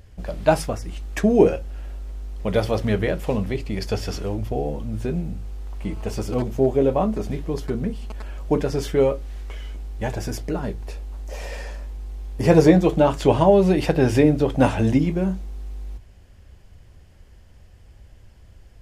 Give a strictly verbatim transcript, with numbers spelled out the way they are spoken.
kann. Das, was ich tue und das, was mir wertvoll und wichtig ist, dass das irgendwo einen Sinn gibt, dass das irgendwo relevant ist, nicht bloß für mich und dass es für, ja, dass es bleibt. Ich hatte Sehnsucht nach Zuhause, ich hatte Sehnsucht nach Liebe.